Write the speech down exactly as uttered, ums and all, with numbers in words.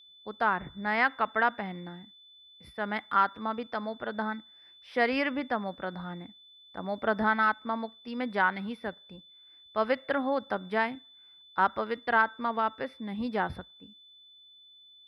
उतार, नया कपड़ा पहनना है। इस समय आत्मा भी तमो प्रधान, शरीर भी तमो प्रधान है। तमो प्रधान आत्मा मुक्ति में जा नहीं सकती, पवित्र हो तब जाए, अपवित्र आत्मा वापस नहीं जा सकती।